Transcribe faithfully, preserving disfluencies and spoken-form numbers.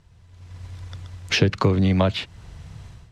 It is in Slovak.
všetko vnímať